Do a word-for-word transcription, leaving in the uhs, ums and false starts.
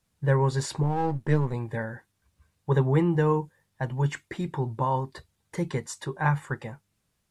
There was a small building there, with a window at which people bought tickets to Africa.